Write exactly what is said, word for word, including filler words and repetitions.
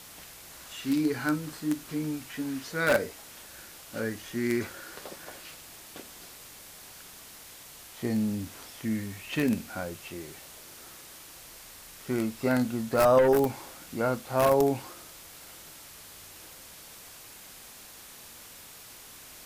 是还是平均赛，还是选举性，还是最近个到亚洲。